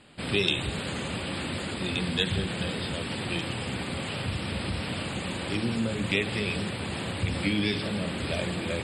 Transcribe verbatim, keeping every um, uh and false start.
faith, the indebtedness of faith. Even by getting a duration of life like